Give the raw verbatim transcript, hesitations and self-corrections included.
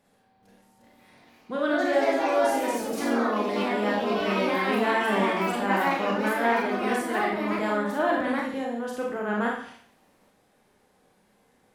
Muy buenos días a todos, sigues escuchando Mediodía Cope de Navidad en esta jornada del mes en la que hemos ya avanzado al principio de nuestro programa.